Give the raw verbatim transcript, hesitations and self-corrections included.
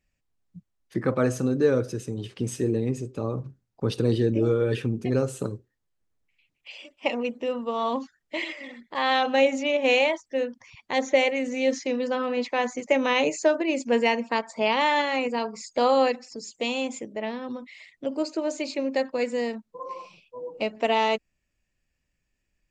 Fica parecendo The Office, assim, a gente fica em silêncio e tal. Constrangedor, eu acho muito engraçado. É muito bom. Ah, mas de resto, as séries e os filmes normalmente que eu assisto é mais sobre isso, baseado em fatos reais, algo histórico, suspense, drama. Não costumo assistir muita coisa é para